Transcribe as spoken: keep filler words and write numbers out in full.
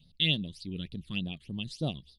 and I'll see what I can find out for myself.